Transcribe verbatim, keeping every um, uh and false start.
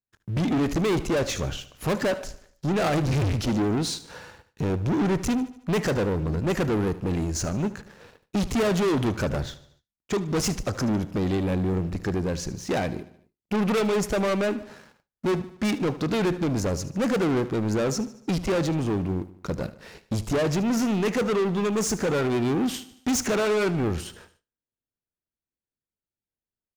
bir üretime ihtiyaç var. Fakat yine aynı yere geliyoruz. E, bu üretim ne kadar olmalı? Ne kadar üretmeli insanlık? İhtiyacı olduğu kadar. Çok basit akıl yürütmeyle ilerliyorum dikkat ederseniz. Yani durduramayız tamamen ve bir noktada üretmemiz lazım. Ne kadar üretmemiz lazım? İhtiyacımız olduğu kadar. İhtiyacımızın ne kadar olduğuna nasıl karar veriyoruz? Biz karar vermiyoruz.